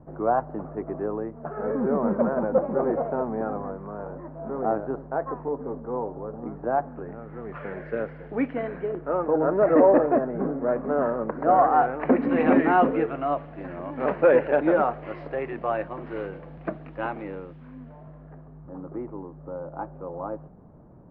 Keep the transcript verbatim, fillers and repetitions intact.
Grass in Piccadilly. I'm doing, man. It's really stung me out of my mind. It's really I was just Acapulco Gold, wasn't it? Exactly. That was really fantastic. We can't get it. Oh, I'm not holding any right now. I'm no, I, which they have now given up, you know. Yeah. As stated by Hunter Damier in the Beatles' uh, actual life.